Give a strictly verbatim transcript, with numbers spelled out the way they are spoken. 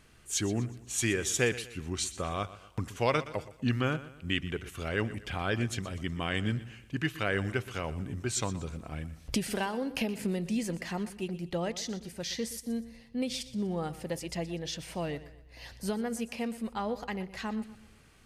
sehr selbstbewusst dar und fordert auch immer neben der Befreiung Italiens im Allgemeinen die Befreiung der Frauen im Besonderen ein. Die Frauen kämpfen in diesem Kampf gegen die Deutschen und die Faschisten nicht nur für das italienische Volk, sondern sie kämpfen auch einen Kampf